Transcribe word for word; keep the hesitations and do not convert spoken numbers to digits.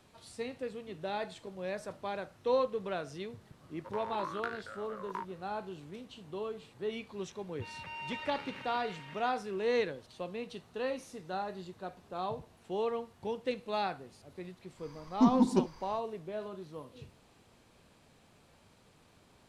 quatrocentas unidades como essa para todo o Brasil. E para o Amazonas foram designados vinte e dois veículos como esse. De capitais brasileiras, somente três cidades de capital foram contempladas. Acredito que foi Manaus, São Paulo e Belo Horizonte.